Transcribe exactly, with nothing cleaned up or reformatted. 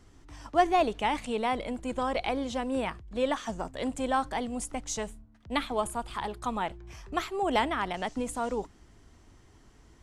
وذلك خلال انتظار الجميع للحظة انطلاق المستكشف نحو سطح القمر محمولاً على متن صاروخ